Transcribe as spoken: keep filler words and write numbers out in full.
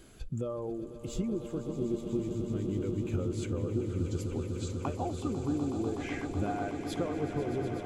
Though he was frequently displeased with Magneto because Scarlet Witch was displaced. I also really wish that Scarlet Witch was